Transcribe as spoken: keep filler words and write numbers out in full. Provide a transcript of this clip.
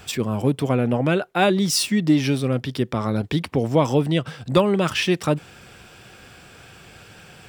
sur un retour à la normale à l'issue des Jeux Olympiques et Paralympiques pour voir revenir dans le marché traditionnel